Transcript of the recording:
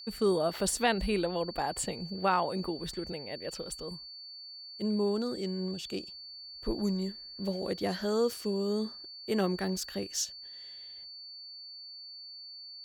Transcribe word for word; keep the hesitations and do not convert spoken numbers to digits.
fødder forsvandt helt, og hvor du bare tænkte, wow, en god beslutning, at jeg tog afsted? En måned inden måske på uni, hvor at jeg havde fået en omgangskreds.